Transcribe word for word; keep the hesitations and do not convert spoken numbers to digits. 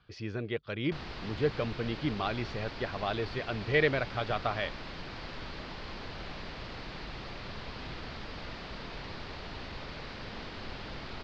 Season کے قریب مجھے کمپنی کی مالی صحت کے حوالے سے اندھیرے میں رکھا جاتا ہے۔